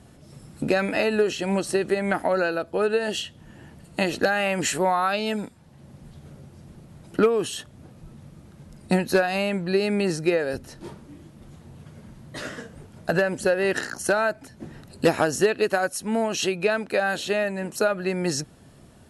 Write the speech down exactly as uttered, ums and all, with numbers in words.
גם אלו שמוסיפים מחול על הקודש, יש להם שבועיים פלוס, נמצאים בלי מסגרת. אדם צריך קצת לחזק את עצמו, שגם כאשר נמצא בלי מסגרת,